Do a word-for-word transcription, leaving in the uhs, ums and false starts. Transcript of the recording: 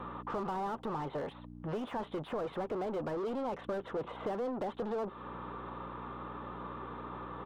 From Bioptimizers, the trusted choice recommended by leading experts with seven best observed